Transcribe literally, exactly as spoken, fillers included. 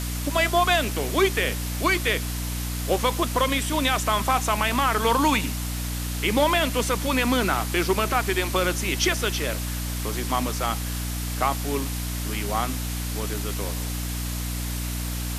Cum e momentul? Uite, uite! A făcut promisiunea asta în fața mai marilor lui. E momentul să pune mâna pe jumătate de împărăție. Ce să cer? Și-a zis mama sa, capul lui Ioan Botezătorul.